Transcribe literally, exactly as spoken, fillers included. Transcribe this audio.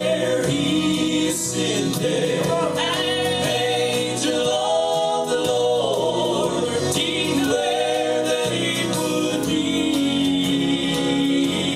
Peace in there, angel of the Lord, declare that it would be.